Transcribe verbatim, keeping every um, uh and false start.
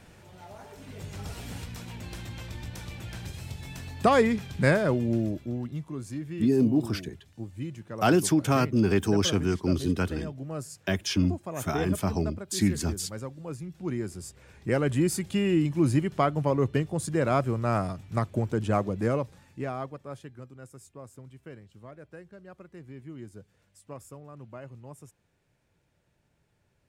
Tá aí, né? O, o, inclusive, wie im Buche steht. Alle Zutaten rhetorischer Wirkung sind da drin. Action, Vereinfachung, Zielsatz. Mas algumas impurezas. E ela disse que, inclusive, paga um valor bem considerável na, na conta de água dela. E a água está chegando nessa situação diferente. Vale até encaminhar para a T V, viu, Isa? Situação lá no bairro Nossa